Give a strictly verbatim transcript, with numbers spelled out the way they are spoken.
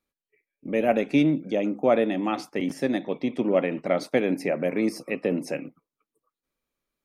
Berarekin Jainkoaren Emazte izeneko tituluaren transferentzia berriz eten zen.